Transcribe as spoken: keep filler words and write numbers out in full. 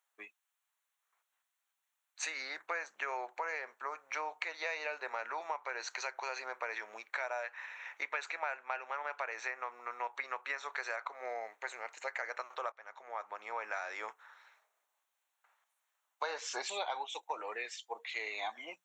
Sí, pues yo, por ejemplo, yo quería ir al de Maluma, pero es que esa cosa sí me pareció muy cara. Y pues que Mal- Maluma no me parece, no, no, no, pi- no pienso que sea como pues un artista que haga tanto la pena como Bad Bunny o Eladio. Pues eso a gusto colores, porque a mí